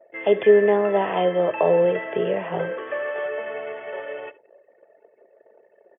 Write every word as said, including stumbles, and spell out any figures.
I do know that I will always be your host.